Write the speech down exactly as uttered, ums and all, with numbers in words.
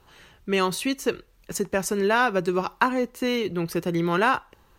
Mais ensuite, cette personne-là va devoir arrêter donc cet aliment-là